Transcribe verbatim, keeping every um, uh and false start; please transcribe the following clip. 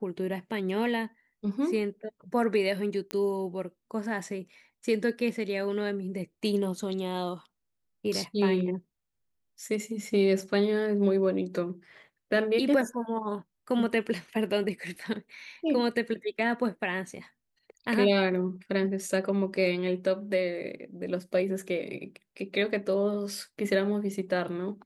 cultura española, Ujú. siento, por videos en YouTube, por cosas así. Siento que sería uno de mis destinos soñados ir a España. Sí, sí, sí, sí, España es muy bonito. También Y pues es, como, como te, pla- perdón, disculpa, sí, como te platicaba, pues Francia. Ajá. claro, Francia está como que en el top de, de los países que, que creo que todos quisiéramos visitar, ¿no?